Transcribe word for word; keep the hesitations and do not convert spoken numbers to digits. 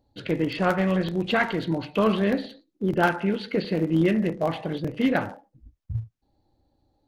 que deixaven les butxaques mostoses i dàtils que servien de postres de fira.